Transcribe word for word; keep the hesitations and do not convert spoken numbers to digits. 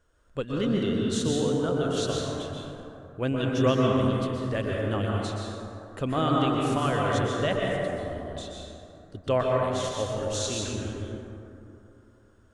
But Linden saw another sight, when the drum beat at dead of night, commanding fires of death to light the darkness of her scenery.